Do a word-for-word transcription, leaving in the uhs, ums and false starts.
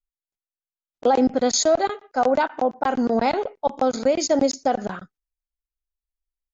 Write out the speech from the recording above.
La impressora caurà pel Part Noel o pels Reis a més tardar.